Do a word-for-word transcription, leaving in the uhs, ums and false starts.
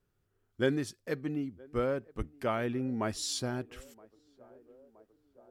Then this ebony bird beguiling my sad